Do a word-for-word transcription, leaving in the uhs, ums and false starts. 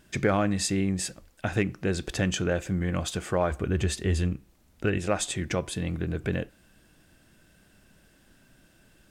Behind the scenes, I think there's a potential there for Munoz to thrive, but there just isn't. His last two jobs in England have been at